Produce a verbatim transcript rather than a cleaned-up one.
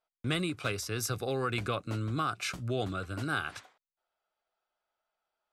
Many places have already gotten much warmer than that.